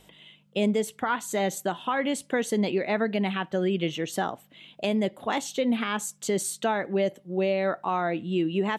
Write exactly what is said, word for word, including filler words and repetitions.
In this process, the hardest person that you're ever going to have to lead is yourself. And the question has to start with, where are you? You have